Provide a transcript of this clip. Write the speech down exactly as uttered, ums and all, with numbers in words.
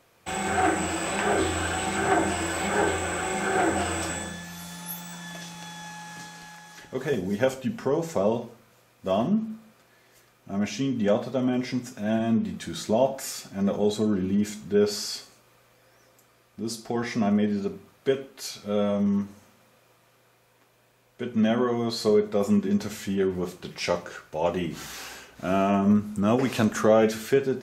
Okay, we have the profile done. I machined the outer dimensions and the two slots, and I also relieved this this portion. I made it a bit um, bit narrow so it doesn't interfere with the chuck body. Um, now we can try to fit it